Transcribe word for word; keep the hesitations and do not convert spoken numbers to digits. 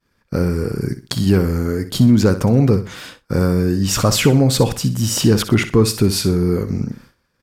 euh, qui, euh, qui nous attendent. Euh, il sera sûrement sorti d'ici à ce que je poste ce,